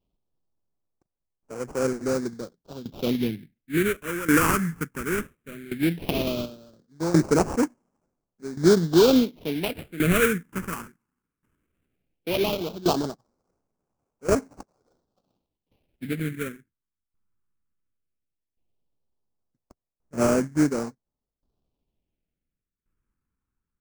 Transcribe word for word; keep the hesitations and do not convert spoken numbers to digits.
سؤال جامد ده، سؤال جامد. مين أول لاعب في التاريخ كان يجيب جون في نفسه ويجيب جون في الماتش في نهاية كأس العالم؟ هو اللاعب الوحيد اللي عملها. إيه؟ جديد إزاي؟ آه جديد أه